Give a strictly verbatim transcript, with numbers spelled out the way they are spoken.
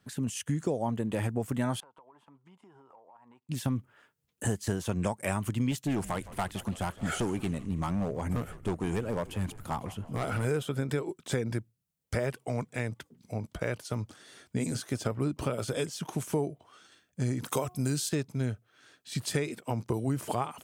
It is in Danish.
som en skygge over om den der Halvor, fordi han også havde dårlig samvittighed over, at han ikke ligesom havde taget sig nok af ham, for de mistede jo faktisk kontakten og så ikke hinanden i mange år, og han dukkede jo heller ikke op til hans begravelse. Nej, han havde så den der tante pat on, and, on pat, som den engelske tabloidpresse altid kunne få et godt nedsættende citat om Bowie fra,